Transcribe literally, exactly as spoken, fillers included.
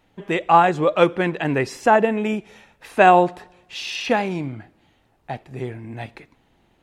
their eyes were opened and they suddenly felt shame at their nakedness.